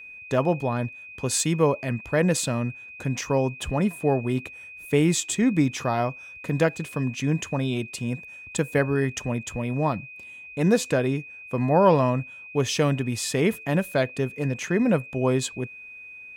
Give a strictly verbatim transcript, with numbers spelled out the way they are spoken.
double-blind, placebo and prednisone-controlled twenty-four week Phase two B trial conducted from June twenty eighteen to February twenty twenty-one. In the study, vamorolone was shown to be safe and effective in the treatment of boys with